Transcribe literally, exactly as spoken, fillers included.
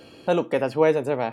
สรุปแกจะช่วยฉันใช่ไหม